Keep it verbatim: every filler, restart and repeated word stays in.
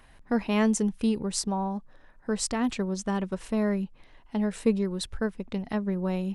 Her hands and feet were small, her stature was that of a fairy, and her figure was perfect in every way.